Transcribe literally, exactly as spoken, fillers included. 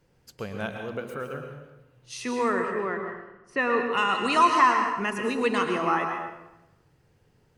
Explain that a little bit further. Sure, sure. So uh, we all have, mes- we would not be alive